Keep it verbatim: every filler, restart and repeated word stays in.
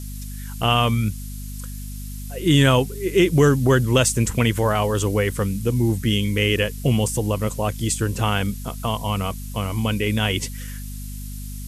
Um, you know, it, we're we're less than twenty-four hours away from the move being made at almost eleven o'clock Eastern time uh, on a on a Monday night.